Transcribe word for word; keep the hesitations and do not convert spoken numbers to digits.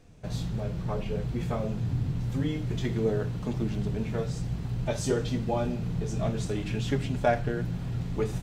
My project, we found three particular conclusions of interest. S C R T one is an understudied transcription factor with